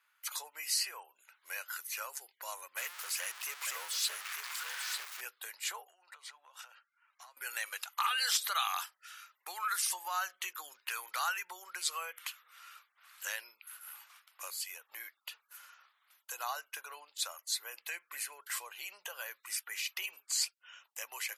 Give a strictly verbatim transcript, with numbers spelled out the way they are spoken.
Die Kommission merkt schon vom Parlament, das hat die beschlossen, die beschlossen. Wir tun schon untersuchen. Aber wir nehmen alles dran. Bundesverwaltung und, und alle Bundesräte. Dann passiert nichts. Den alten Grundsatz. Wenn du etwas verhindern willst, etwas Bestimmtes, dann musst du